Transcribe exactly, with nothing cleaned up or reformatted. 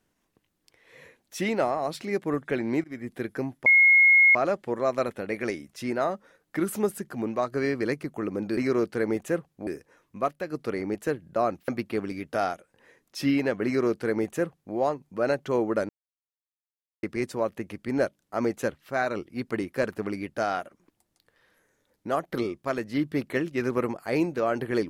சீனா ஆஸ்திரேலிய பொருட்களின் மீது விதித்திருக்கும் பல பொருளாதார தடைகளை சீனா கிறிஸ்துமஸுக்கு முன்பாகவே விலக்கிக் கொள்ளும் என்று வெளியுறவுத்துறை அமைச்சர் வர்த்தகத்துறை அமைச்சர் டான் நம்பிக்கை வெளியிட்டார். சீன வெளியுறவுத்துறை அமைச்சர் வாங் வெனட்டோவுடன் பேச்சுவார்த்தைக்கு பின்னர் அமைச்சர் ஃபேரல் இப்படி கருத்து வெளியிட்டார். நாட்டில் பல ஜிபிக்கள் எதிர்வரும் ஐந்து ஆண்டுகளில்